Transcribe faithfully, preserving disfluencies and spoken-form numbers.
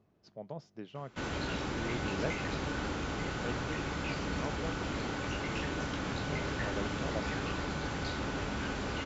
Cependant, c'est des gens à qui j'ai des lettres. On va le faire là.